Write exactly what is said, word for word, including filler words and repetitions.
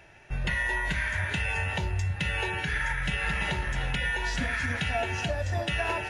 Stepping back,